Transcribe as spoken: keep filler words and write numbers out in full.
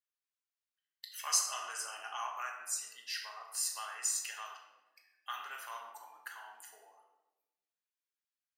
Fast alle seine Arbeiten sind in Schwarz-Weiß gehalten, andere Farben kommen kaum vor.